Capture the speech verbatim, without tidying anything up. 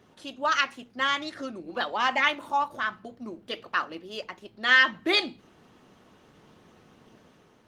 คิดว่าอาทิตย์หน้านี่คือหนูแบบว่าได้ข้อความปุ๊บหนูเก็บกระเป๋าเลยพี่อาทิตย์หน้าบิน